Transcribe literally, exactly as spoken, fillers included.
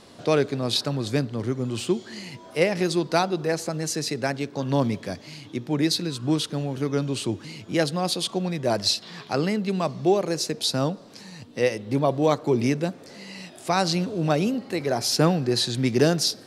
A história que nós estamos vendo no Rio Grande do Sul é resultado dessa necessidade econômica e por isso eles buscam o Rio Grande do Sul. E as nossas comunidades, além de uma boa recepção, é, de uma boa acolhida, fazem uma integração desses migrantes